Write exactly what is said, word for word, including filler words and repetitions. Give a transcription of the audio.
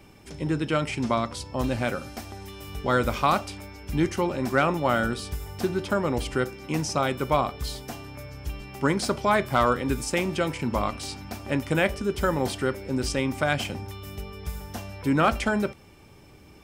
into the junction box on the header. Wire the hot, neutral, and ground wires to the terminal strip inside the box. Bring supply power into the same junction box and connect to the terminal strip in the same fashion. Do not turn the